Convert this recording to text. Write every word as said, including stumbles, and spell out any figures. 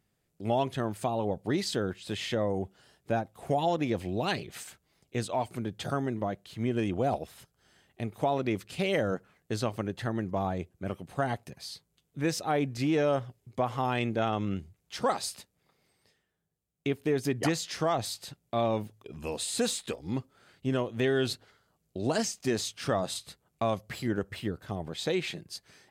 long-term follow-up research to show that quality of life is often determined by community wealth, and quality of care is often determined by medical practice. This idea behind um, trust, if there's a yeah. distrust of the system, you know, there's less distrust of peer-to-peer conversations.